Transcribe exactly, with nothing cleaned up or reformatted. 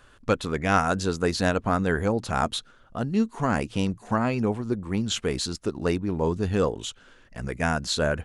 But to the gods, as they sat upon their hilltops, a new cry came crying over the green spaces that lay below the hills, and the gods said,